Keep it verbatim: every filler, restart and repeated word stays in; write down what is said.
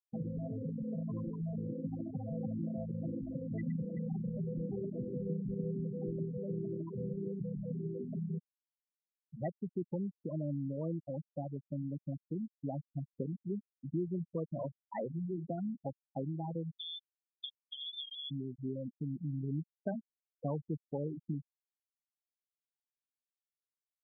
Herzlich willkommen zu einer neuen Ausgabe von Lecker fünf, leicht verständlich. Wir sind heute auf Heide gegangen, auf Einladung wir in Münster. Saufe voll mit